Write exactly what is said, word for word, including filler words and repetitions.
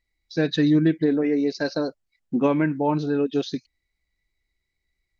से अच्छा यूलिप ले लो या ये ऐसा गवर्नमेंट बॉन्ड्स ले लो जो